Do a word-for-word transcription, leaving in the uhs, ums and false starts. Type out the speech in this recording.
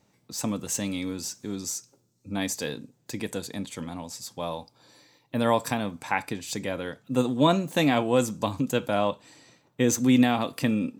some of the singing. It was it was nice to to get those instrumentals as well, and they're all kind of packaged together. The one thing I was bummed about is we now can